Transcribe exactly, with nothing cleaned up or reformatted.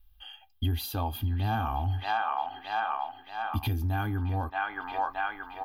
yourself now, now, now, now, because now you're more, now you're more, now you're more,